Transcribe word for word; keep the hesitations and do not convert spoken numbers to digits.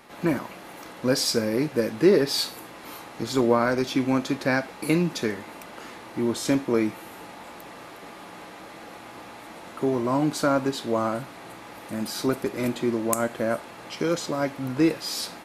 Now, let's say that this is the Y that you want to tap into. You will simply go alongside this Y and slip it into the Y tap just like this.